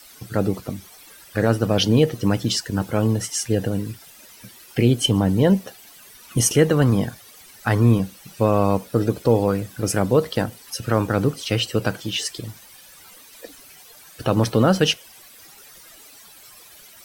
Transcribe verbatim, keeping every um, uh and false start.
по продуктам. Гораздо важнее это тематическая направленность исследований. Третий момент. Исследования, они в продуктовой разработке, в цифровом продукте чаще всего тактические. Потому что у нас очень